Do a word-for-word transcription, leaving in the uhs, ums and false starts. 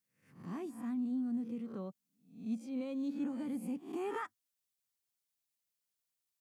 深い山林を抜けると一面に広がる絶景が。